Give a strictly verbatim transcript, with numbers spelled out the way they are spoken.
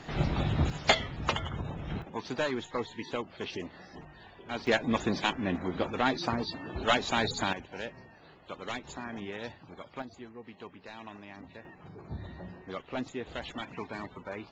Well, today was supposed to be soap fishing. As yet, nothing's happening. We've got the right size, the right size tide for it. We've got the right time of year. We've got plenty of rubby dubby down on the anchor. We've got plenty of fresh mackerel down for bait.